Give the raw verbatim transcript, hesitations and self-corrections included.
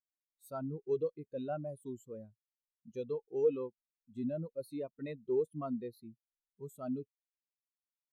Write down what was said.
ਸਾਨੂੰ ਉਦੋਂ ਇਕੱਲਾ ਮਹਿਸੂਸ ਹੋਇਆ ਜਦੋਂ ਉਹ ਲੋਕ ਜਿਨ੍ਹਾਂ ਨੂੰ ਅਸੀਂ ਆਪਣੇ ਦੋਸਤ ਮੰਨਦੇ ਸੀ ਉਹ ਸਾਨੂੰ